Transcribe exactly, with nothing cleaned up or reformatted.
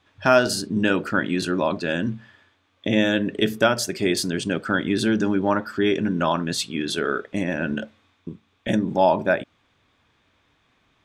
has no current user logged in. And if that's the case and there's no current user, then we want to create an anonymous user and and log that